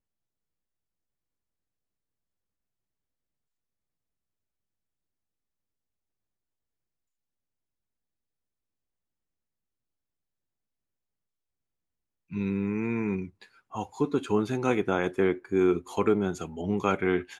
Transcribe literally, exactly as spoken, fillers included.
음. 어 그것도 좋은 생각이다. 애들 그 걸으면서 뭔가를